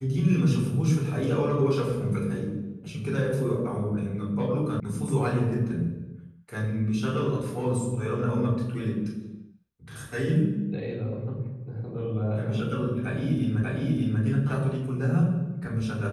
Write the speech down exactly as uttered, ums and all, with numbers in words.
الجيل اللي ما شافوهوش في الحقيقة ولا هو شافهم في الحقيقة، عشان كده عرفوا يوقعوه، لأن بابلو كان نفوذه عالية جدا. كان بيشغل الأطفال الصغيرة من أول ما بتتولد. متخيل؟ ده ايه ده؟ دول كان بيشغل حقيقي الم- حقيقي المدينة بتاعته دي كلها، كان بيشغلها.